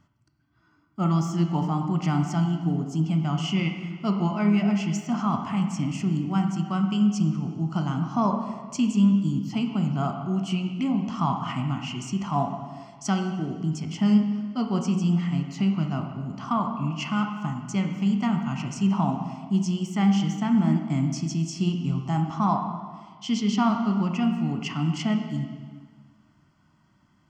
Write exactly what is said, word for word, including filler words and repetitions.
俄罗斯国防部长绍伊古今天表示，俄国二月二十四号派遣数以万计官兵进入乌克兰后，迄今已摧毁了乌军六套海马式系统。绍伊古并且称，俄国迄今还摧毁了五套鱼叉反舰飞弹发射系统，以及三十三门 M 七七七 榴弹炮。事实上，俄国政府常称以